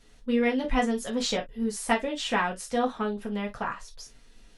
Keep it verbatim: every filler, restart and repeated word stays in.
We were in the presence of a ship whose severed shrouds still hung from their clasps.